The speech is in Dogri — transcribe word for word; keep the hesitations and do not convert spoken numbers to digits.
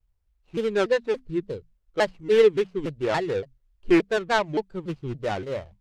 श्रीनगर स्थित कश्मीर विश्वविद्यालय क्षेत्र का मुख्य विश्वविद्यालय है।